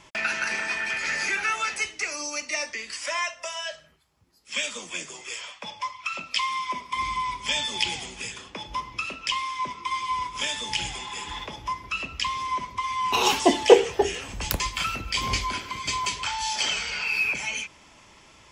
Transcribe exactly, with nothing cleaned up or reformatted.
You know what to do with that big fat butt. Wiggle, wiggle, wiggle. Wiggle, wiggle, wiggle. Wiggle, wiggle, wiggle.